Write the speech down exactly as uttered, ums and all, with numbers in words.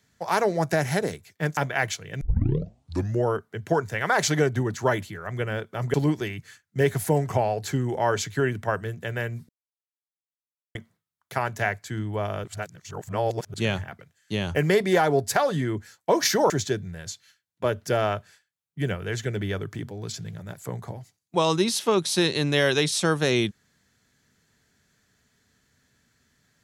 Well, I don't want that headache. And I'm actually, and the more important thing, I'm actually going to do what's right here. I'm going to, I'm going to absolutely make a phone call to our security department and then contact to, uh, all that's yeah. going to happen. Yeah. And maybe I will tell you, oh, sure, interested in this, but, uh, you know, there's going to be other people listening on that phone call. Well, these folks in there, they surveyed